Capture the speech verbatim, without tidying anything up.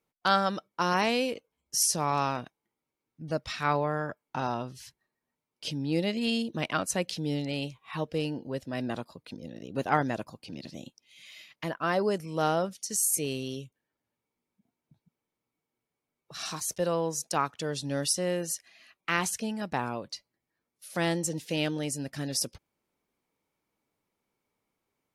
Um, I saw the power of community, my outside community, helping with my medical community, with our medical community. And I would love to see hospitals, doctors, nurses asking about friends and families and the kind of support